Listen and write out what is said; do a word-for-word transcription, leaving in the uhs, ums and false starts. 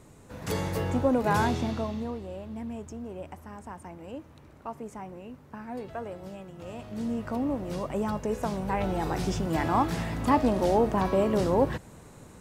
ဒီပေါ်ကရန်ကုန်မြို့ရဲ့နာမည်ကြီးနေတဲ့အစားအစာဆိုင်တွေ coffee ဆိုင်တွေဘားတွေပတ်လည်ဝင်ရနေတဲ့မီနီကုန်းလိုမျိုးအယောင်သွေးဆောင်နေလာတဲ့နေရာမှာကြည့်ရှိနေရနော်။ဒါပြင်ကိုဘာပဲလို့လို့